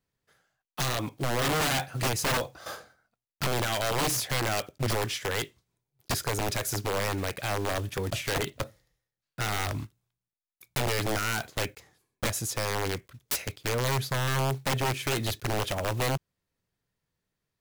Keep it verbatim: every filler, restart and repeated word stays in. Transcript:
Um, well, when we're at, okay, so, I mean, I'll always turn up George Strait, just because I'm a Texas boy, and, like, I love George Strait. Um, and there's not, like, necessarily a particular song by George Strait, just pretty much all of them.